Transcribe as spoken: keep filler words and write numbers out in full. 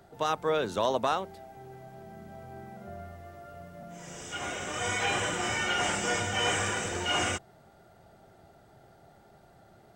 Opera is all about?